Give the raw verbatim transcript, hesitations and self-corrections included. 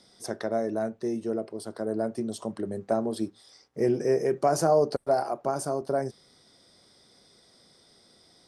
sacar adelante y yo la puedo sacar adelante y nos complementamos y él, él, él pasa otra, pasa otra